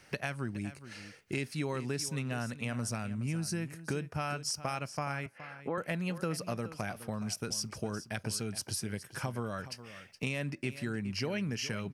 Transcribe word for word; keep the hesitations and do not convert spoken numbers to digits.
every week. If you're if listening you're on listening Amazon, on Amazon Music, Music, Goodpods, Spotify, Spotify, or any of those other platforms that support episode-specific cover art. And if you're enjoying the show,